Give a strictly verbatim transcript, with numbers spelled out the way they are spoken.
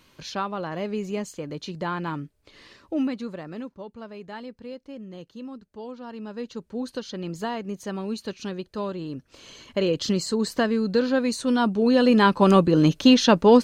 vršavala revizija sljedećih dana. U međuvremenu poplave i dalje prijete nekim od požarima već opustošenim zajednicama u istočnoj Viktoriji. Riječni sustavi u državi su nabujali nakon obilnih kiša,